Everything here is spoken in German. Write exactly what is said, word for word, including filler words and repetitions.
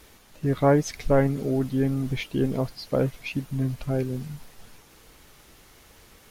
Die Reiskleinodien bestehen aus zwei verschiedenen Teilen.